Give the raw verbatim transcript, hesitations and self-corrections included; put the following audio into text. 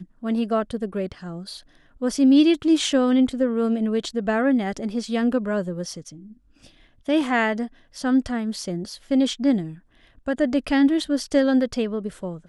when he got to the great house, was immediately shown into the room in which the baronet and his younger brother were sitting. They had, some time since, finished dinner, but the decanters were still on the table before them.